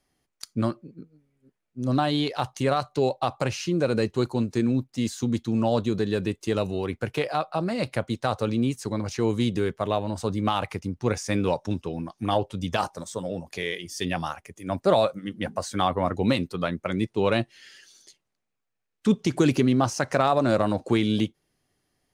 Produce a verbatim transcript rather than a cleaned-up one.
non, non hai attirato, a prescindere dai tuoi contenuti, subito un odio degli addetti ai lavori? Perché a, a me è capitato all'inizio, quando facevo video e parlavo, non so, di marketing, pur essendo appunto un, un autodidatta, non sono uno che insegna marketing, no? Però mi, mi appassionava come argomento da imprenditore. Tutti quelli che mi massacravano erano quelli